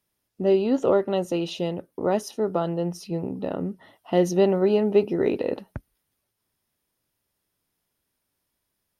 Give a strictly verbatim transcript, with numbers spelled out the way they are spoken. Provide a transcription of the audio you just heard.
The youth organisation Rechtsverbundsjungdom has been reinvigorated.